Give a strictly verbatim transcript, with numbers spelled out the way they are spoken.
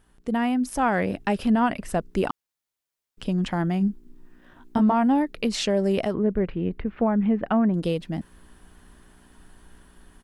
Then I am sorry, I cannot accept the honor, King Charming. A monarch is surely at liberty to form his own engagement.